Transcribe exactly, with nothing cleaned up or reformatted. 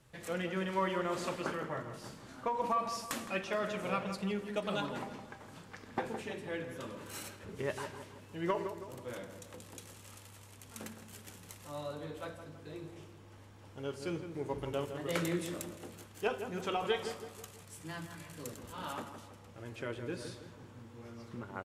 Don't need you anymore, you're now surplus to requirements. Cocoa Pops, I charge if it happens. Can you pick up on that? I hope Shane's heard it, yeah. Here we go. Oh, they'll be attracted to the thing. And they'll still move up and down. Are they neutral? Yep, neutral objects. Snap, crackle, pop. I'm in charge of this.